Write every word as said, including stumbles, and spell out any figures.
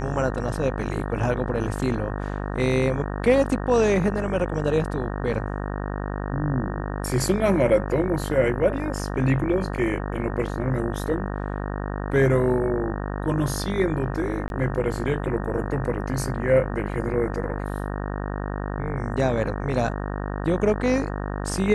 un maratonazo de películas, algo por el estilo. Eh, ¿qué tipo de género me recomendarías tú ver? Mm, Si es una maratón, o sea, hay varias películas que en lo personal me gustan, pero conociéndote, me parecería que lo correcto para ti sería del género de terror. Mm, ya, a ver, mira, yo creo que sí